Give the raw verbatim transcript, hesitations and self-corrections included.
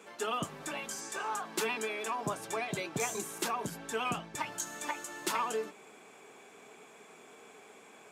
Up. Blame it on my sweat, they got me sauced up. Hey, hey, all this